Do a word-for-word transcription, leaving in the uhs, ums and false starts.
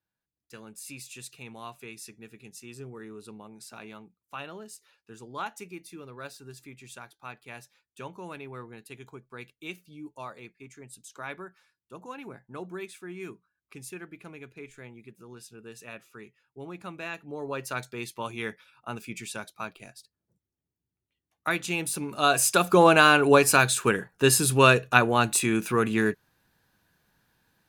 Dylan Cease just came off a significant season where he was among the Cy Young finalists. There's a lot to get to on the rest of this Future Sox podcast. Don't go anywhere. We're going to take a quick break. If you are a Patreon subscriber, don't go anywhere. No breaks for you. Consider becoming a patron. You get to listen to this ad-free. When we come back, more White Sox baseball here on the Future Sox podcast. All right, James, some uh, stuff going on White Sox Twitter. This is what I want to throw to your